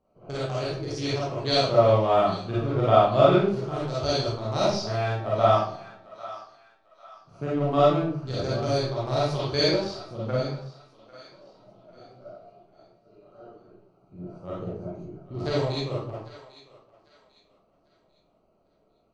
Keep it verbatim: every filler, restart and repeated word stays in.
So uh, this is about mothers and about single mothers. solteras. Okay, thank you.